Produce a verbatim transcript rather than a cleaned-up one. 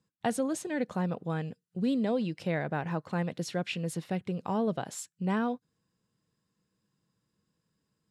As a listener to Climate One, we know you care about how climate disruption is affecting all of us, now